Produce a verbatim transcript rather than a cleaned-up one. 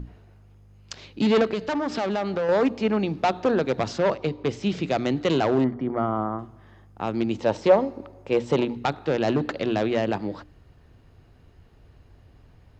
Y de lo que estamos hablando hoy tiene un impacto en lo que pasó específicamente en la última administración, que es el impacto de la L U C en la vida de las mujeres.